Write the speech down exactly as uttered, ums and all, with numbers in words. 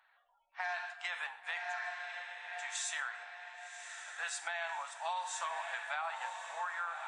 had given victory to Syria. This man was also a valiant warrior.